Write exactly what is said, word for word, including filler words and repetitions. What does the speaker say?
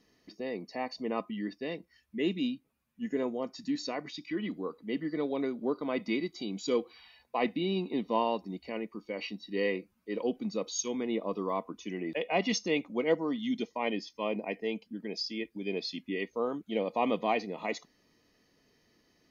thing. Tax may not be your thing. Maybe you're going to want to do cybersecurity work. Maybe you're going to want to work on my data team. So by being involved in the accounting profession today, it opens up so many other opportunities. I, I just think whatever you define as fun, I think you're going to see it within a C P A firm. You know, if I'm advising a high school